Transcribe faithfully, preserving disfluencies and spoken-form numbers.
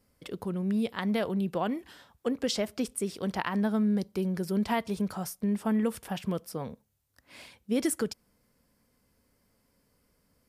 Ökonomie an der Uni Bonn und beschäftigt sich unter anderem mit den gesundheitlichen Kosten von Luftverschmutzung. Wir diskutieren